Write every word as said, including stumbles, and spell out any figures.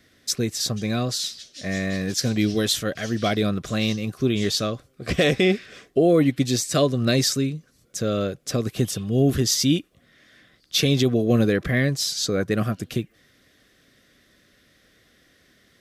escalate to something else, and it's going to be worse for everybody on the plane, including yourself. Okay. Or you could just tell them nicely to tell the kid to move his seat, change it with one of their parents so that they don't have to kick.